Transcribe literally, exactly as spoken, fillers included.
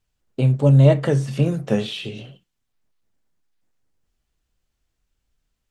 Em bonecas vintage.